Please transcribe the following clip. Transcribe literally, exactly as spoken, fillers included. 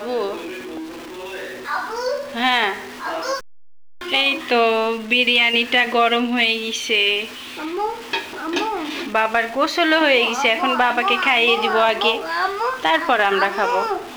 হ্যাঁ এই তো বিরিয়ানিটা গরম হয়ে গেছে, বাবার গোসলও হয়ে গেছে। এখন বাবাকে খাইয়ে দিব আগে, তারপর আমরা খাবো।